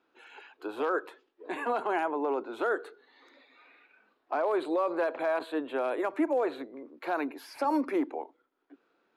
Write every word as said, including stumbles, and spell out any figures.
Dessert. We're going to have a little dessert. I always love that passage. Uh, you know, people always kind of, some people